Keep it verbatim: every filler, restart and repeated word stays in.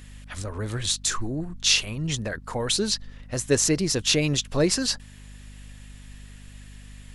Have the rivers, too, changed their courses, as the cities have changed places?